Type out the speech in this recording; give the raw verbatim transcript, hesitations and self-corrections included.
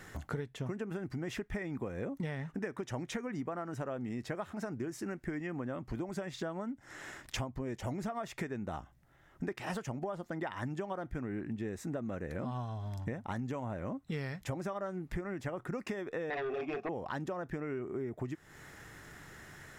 그렇죠. 그런 점에서는 분명히 실패인 거예요. 그런데 예. 그 정책을 위반하는 사람이 제가 항상 늘 쓰는 표현이 뭐냐면 부동산 시장은 정상화시켜야 된다. 근데 계속 정부가 썼던 게 안정화라는 표현을 이제 쓴단 말이에요. 아. 예? 안정화요. 예. 정상화라는 표현을 제가 그렇게 얘기해도 안정화라는 표현을 고집.